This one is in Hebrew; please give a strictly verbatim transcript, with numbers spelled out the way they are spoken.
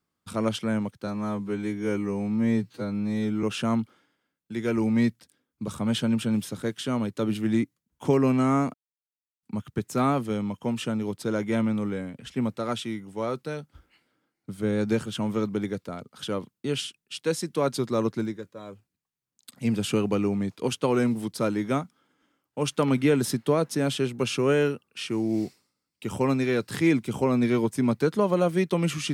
התחלה שלהם הקטנה בליגה לאומית, אני לא שם. ליגה לאומית, בחמש שנים שאני משחק שם, הייתה בשבילי כל עונה מקפצה, ומקום שאני רוצה להגיע ממנו ל... יש לי מטרה שהיא גבוהה יותר, והדרך לשם עוברת בליגת העל. עכשיו, יש שתי סיטואציות לעלות לליגת העל, אם אתה שוער בלאומית, או שאתה עולה עם קבוצה ליגה, או שאתה מגיע לסיטואציה שיש בה שוער שהוא ככל הנראה יתחיל, ככל הנראה רוצים לתת לו, אבל להביא איתו מישהו